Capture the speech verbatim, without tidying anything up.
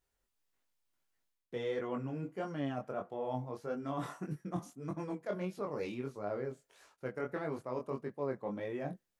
pero nunca me atrapó, o sea, no, no, no, nunca me hizo reír, ¿sabes? O sea, creo que me gustaba otro tipo de comedia.